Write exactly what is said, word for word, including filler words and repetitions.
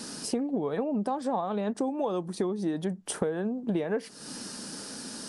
辛苦，因为我们当时好像连周末都不休息，就纯连着。